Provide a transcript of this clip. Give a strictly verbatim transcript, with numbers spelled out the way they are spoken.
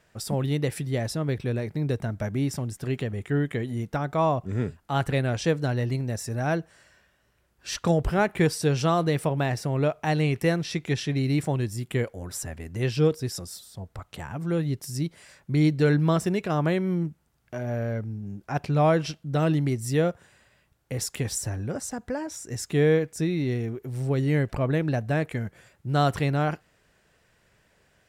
son lien d'affiliation avec le Lightning de Tampa Bay, son historique avec eux, qu'il est encore mm-hmm. entraîneur-chef dans la Ligue nationale. Je comprends que ce genre d'informations-là, à l'interne, je sais que chez les Leafs, on a dit qu'on le savait déjà, tu sais, ils ne sont pas caves, là, il étudie, mais de le mentionner quand même euh, at large dans les médias, est-ce que ça a sa place? Est-ce que, tu sais, vous voyez un problème là-dedans qu'un entraîneur